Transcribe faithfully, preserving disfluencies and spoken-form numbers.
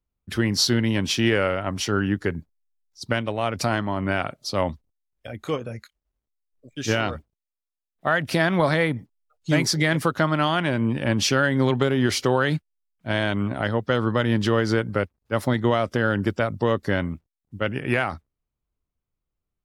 between Sunni and Shia, I'm sure you could spend a lot of time on that. So I could, I could. For yeah. Sure. All right, Ken. Well, hey, thanks again for coming on and, and sharing a little bit of your story. And I hope everybody enjoys it, but definitely go out there and get that book. And, but yeah,